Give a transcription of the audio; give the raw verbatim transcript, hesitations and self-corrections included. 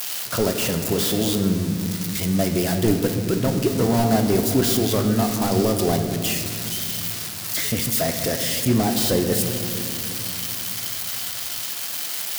collection of whistles, and, and maybe I do, but, but don't get the wrong idea. Whistles are not my love language. In fact, uh, you might say that